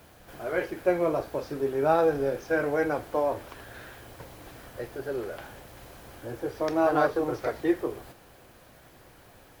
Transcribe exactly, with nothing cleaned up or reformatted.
A ver si tengo las posibilidades de ser buen actor. Este es el... Estos son nada más unos cachitos.